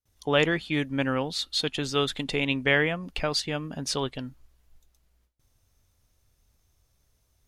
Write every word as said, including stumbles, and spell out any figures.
Lighter-hued minerals, such as those containing barium, calcium, and silicon.